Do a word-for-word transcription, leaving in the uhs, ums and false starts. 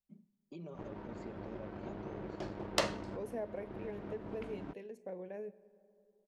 Y no, el concierto gratis a todos. O sea, prácticamente el presidente les pagó la...